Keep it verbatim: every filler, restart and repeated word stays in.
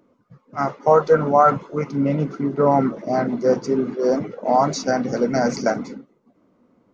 Uh, Thornton worked with Manny Freedom and their children on Saint Helena Island.